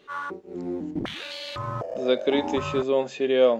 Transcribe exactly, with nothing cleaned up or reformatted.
закрытый сезон сериал